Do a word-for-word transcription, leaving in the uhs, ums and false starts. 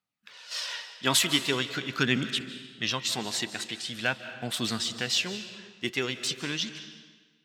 Il y a ensuite des théories économiques. Les gens qui sont dans ces perspectives-là pensent aux incitations. Des théories psychologiques.